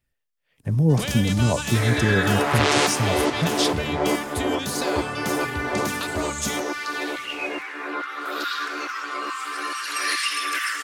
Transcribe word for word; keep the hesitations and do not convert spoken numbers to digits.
And more often than not, the idea of an authentic self actually